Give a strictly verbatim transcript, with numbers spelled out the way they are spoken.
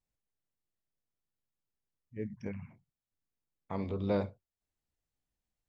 جدا. الحمد لله.